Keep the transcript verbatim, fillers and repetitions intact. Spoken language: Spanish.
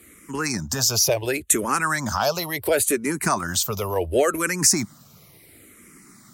assembly and disassembly to honoring highly requested new colors for their award-winning seat.